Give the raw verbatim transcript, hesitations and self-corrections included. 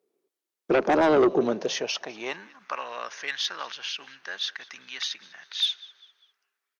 Prepara la documentació escaient per a la defensa dels assumptes que tingui assignats.